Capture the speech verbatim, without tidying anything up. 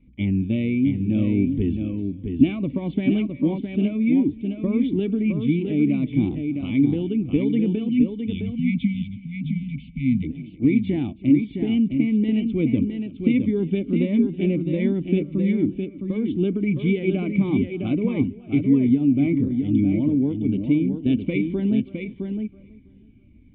And they and know they business. Know business. Now the Frost family the Frost wants family to know you. To know First Liberty G A dot com. Buying a building, building a building, building a building. Reach out and Reach spend out ten and minutes with them. Minutes See with if you're a fit for them and if they're a fit for you. First Liberty G A dot com. By the way, if you're a young banker and you want to work with a team that's faith friendly,